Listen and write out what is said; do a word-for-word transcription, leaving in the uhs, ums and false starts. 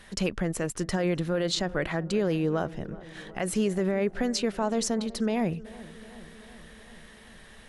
Take, princess, to tell your devoted shepherd how dearly you love him, as he is the very prince your father sent you to marry.